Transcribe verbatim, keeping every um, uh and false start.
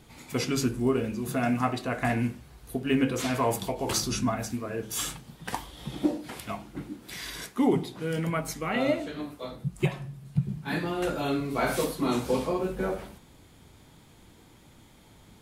verschlüsselt wurde. Insofern habe ich da kein Problem mit, das einfach auf Dropbox zu schmeißen, weil pff, ja. Gut, äh, Nummer zwei. Äh, ich noch eine Frage. Ja. Einmal, ähm, weißt du, ob es mal ein Code-Audit gab?